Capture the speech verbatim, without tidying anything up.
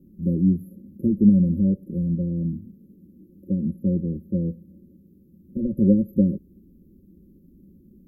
that you've taken in and helped and um, gotten sober. So I got to watch that.